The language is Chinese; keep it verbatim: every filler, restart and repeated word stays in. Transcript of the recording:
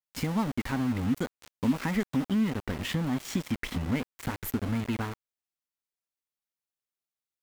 且忘记他的名字，我们还是从音乐的本身来细细品味萨克斯的魅力吧。